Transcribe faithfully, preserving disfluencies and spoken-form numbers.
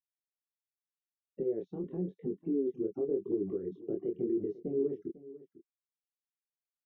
They are sometimes confused with other bluebirds, but they can be distinguished